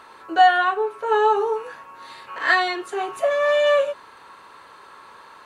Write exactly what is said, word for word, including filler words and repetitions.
but I won't fall. I am titanium.